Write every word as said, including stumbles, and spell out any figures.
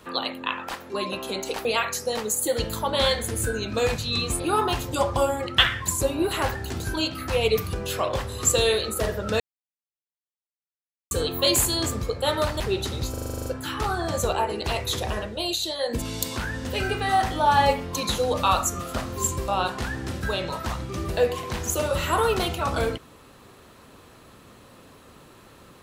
like app where you can take, react to them with silly comments and silly emojis. You are making your own app, so you have complete creative control. So instead of emojis, silly faces and put them on there, we change the colors or add in extra animations. Think of it like digital arts and crafts, but way more fun. Okay, so how do we make our own